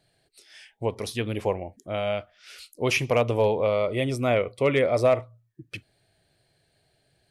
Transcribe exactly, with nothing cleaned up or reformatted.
Вот, про судебную реформу. Очень порадовал, я не знаю, то ли Азар